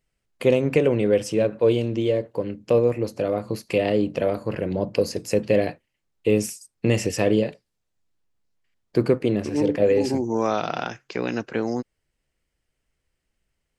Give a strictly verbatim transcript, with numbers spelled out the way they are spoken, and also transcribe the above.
¿Creen que la universidad hoy en día, con todos los trabajos que hay, trabajos remotos, etcétera, es necesaria? ¿Tú qué opinas acerca de eso? Uh, ah, qué buena pregunta.